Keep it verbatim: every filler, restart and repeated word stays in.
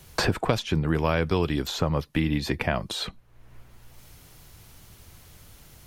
have questioned the reliability of some of Beattie's accounts.